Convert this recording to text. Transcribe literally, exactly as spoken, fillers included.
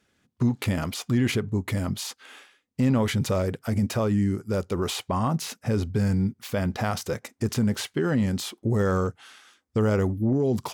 boot camps, leadership boot camps in Oceanside, I can tell you that the response has been fantastic. It's an experience where they're at a world